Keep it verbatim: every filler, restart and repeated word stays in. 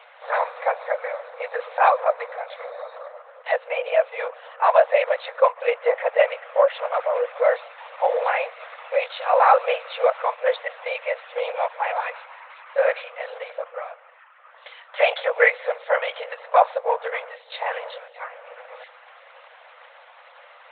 in the south of the country. As many of you, I was able to complete the academic portion of our course online, which allowed me to accomplish the biggest dream of my life, study and live abroad. Thank you, Grayson, for making this possible during this challenging time.